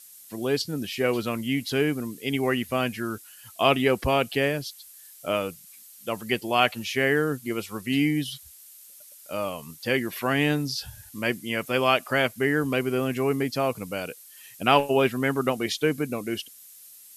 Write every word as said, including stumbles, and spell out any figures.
for listening. The show is on YouTube and anywhere you find your audio podcast. Uh, don't forget to like and share. Give us reviews. Um, tell your friends. Maybe, you know, if they like craft beer, maybe they'll enjoy me talking about it. And always remember, don't be stupid. Don't do stupid.